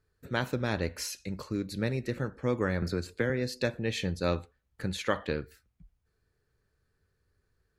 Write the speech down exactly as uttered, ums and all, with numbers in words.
Mathematics includes many different programs with various definitions of "constructive".